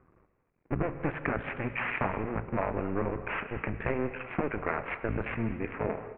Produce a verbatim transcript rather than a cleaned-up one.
The book discussed each song with Marlon wrote and contained photographs never seen before.